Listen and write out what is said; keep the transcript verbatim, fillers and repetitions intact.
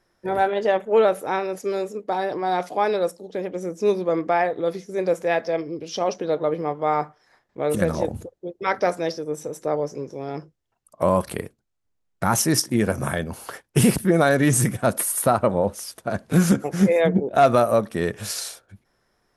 Ja, da bin ich ja froh, dass ähm, zumindest bei meiner Freundin das geguckt hat. Ich habe das jetzt nur so beim Beiläufig gesehen, dass der, der Schauspieler, glaube ich, mal war. Weil das hätte ich Genau. jetzt, ich mag das nicht, das ist Star Wars und so. Ja. Okay, das ist Ihre Meinung. Ich bin ein riesiger Star Wars-Fan. Okay, ja gut. Aber okay.